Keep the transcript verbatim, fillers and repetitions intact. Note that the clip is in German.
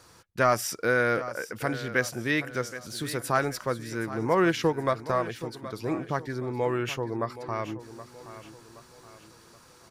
Das, äh, das fand ich den besten Weg, dass Suicide Silence quasi diese Memorial-Show gemacht haben. Ich fand es gut, dass Linkin Park diese Memorial-Show gemacht haben.